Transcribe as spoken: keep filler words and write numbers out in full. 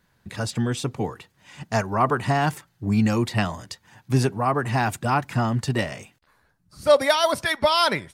Customer support. At Robert Half, we know talent. Visit robert half dot com today. So the Iowa State Bonnies